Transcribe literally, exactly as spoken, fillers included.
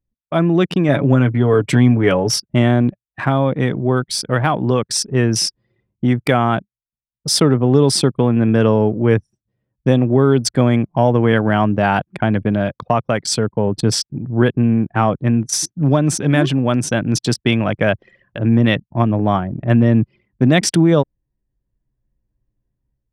I'm looking at one of your dream wheels, and how it works or how it looks is you've got sort of a little circle in the middle with then words going all the way around that, kind of in a clock-like circle, just written out in one. Imagine one sentence just being like a, a minute on the line. And then the next wheel